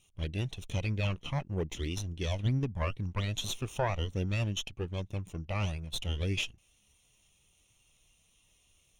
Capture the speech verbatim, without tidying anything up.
By dint of cutting down cottonwood trees and gathering the bark and branches for fodder, they managed to prevent them from dying of starvation.